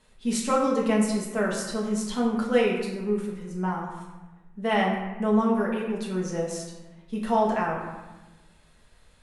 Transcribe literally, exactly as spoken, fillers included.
He struggled against his thirst till his tongue clave to the roof of his mouth. Then, no longer able to resist, he called out,